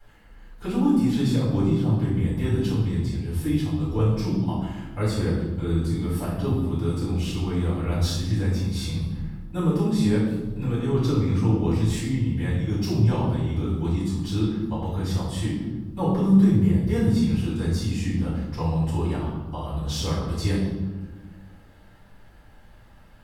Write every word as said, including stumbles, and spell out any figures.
可是问题是，现在国际上对缅甸的政变简直非常的关注啊，而且呃，这个反政府的这种示威啊，仍然持续在进行。那么东协，那么又证明说我是区域里面一个重要的一个国际组织啊，不可小觑。那我不能对缅甸的形势再继续的装聋作哑啊，那么视而不见。